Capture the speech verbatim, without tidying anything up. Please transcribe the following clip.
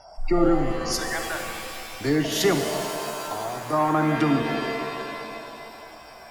ഒരു ദേഷ്യം അതാണെൻ്റെ